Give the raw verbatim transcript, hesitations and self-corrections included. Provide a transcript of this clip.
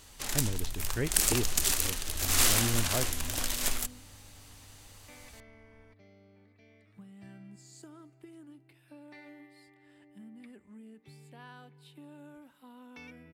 I noticed a great deal of the genuine heartiness. When something occurs and it rips out your heart,